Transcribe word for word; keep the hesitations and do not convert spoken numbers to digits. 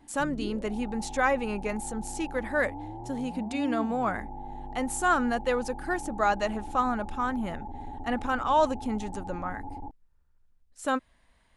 Some deemed that he had been striving against some secret hurt till he could do no more, and some that there was a curse abroad that had fallen upon him, and upon all the kindreds of the mark. Some